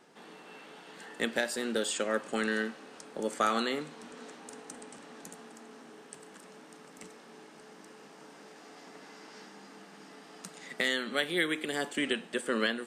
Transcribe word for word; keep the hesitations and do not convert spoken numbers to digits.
and pass in the char pointer of a file name. And right here we can have three different random